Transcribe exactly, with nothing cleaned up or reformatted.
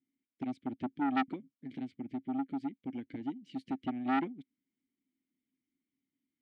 Transporte público, el transporte público sí, por la calle. Si usted tiene un libro,